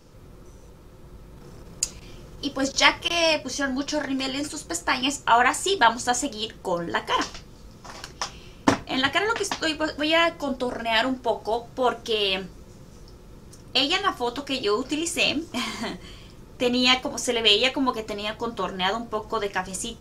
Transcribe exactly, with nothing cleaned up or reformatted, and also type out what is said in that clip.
Y pues ya que pusieron mucho rímel en sus pestañas, ahora sí vamos a seguir con la cara. En la cara lo que estoy, voy a contornear un poco porque ella en la foto que yo utilicé tenía como, se le veía como que tenía contorneado un poco de cafecito